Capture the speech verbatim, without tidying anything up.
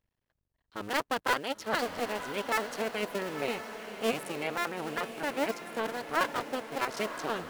हमरा पता नहीं छल जे रजनीकांत छथि एहि फिल्म में। एहि सिनेमा में हुनक प्रवेश सर्वथा अप्रत्याशित छल।